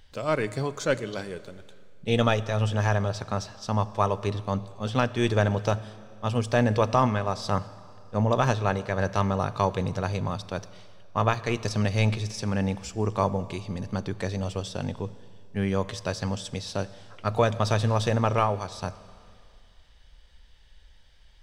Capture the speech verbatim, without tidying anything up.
Ari, kehuuko säkin lähiöitä nyt? Niin, no mä itse asun siinä Härmälässä kanssa, sama palopiirissä, on, on sellainen tyytyväinen, mutta mä asun sitä ennen tuolla Tammelassa. Joo, mulla on vähän sellainen ikävä Tammela ja Kaupin niitä lähimaastoja. Mä oon vähän ehkä itse semmoinen henkisesti semmoinen niin kuin suurkaupunki-ihminen, että mä tykkäisin asua siellä niin kuin New Yorkissa tai semmoisessa, missä mä koen, että mä saisin olla enemmän rauhassa.